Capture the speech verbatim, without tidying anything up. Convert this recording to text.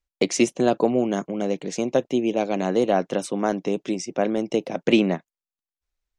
Existe en la comuna una decreciente actividad ganadera trashumante, principalmente caprina.